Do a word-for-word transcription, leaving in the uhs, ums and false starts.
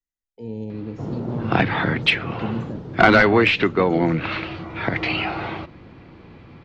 I've hurt you, and I wish to go on hurting you.